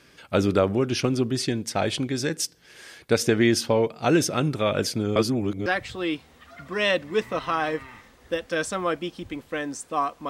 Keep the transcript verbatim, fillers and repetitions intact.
Also da wurde schon so ein bisschen ein Zeichen gesetzt, dass der W S V alles andere als eine Versuchung. Actually bred with a hive that uh, some of my beekeeping friends thought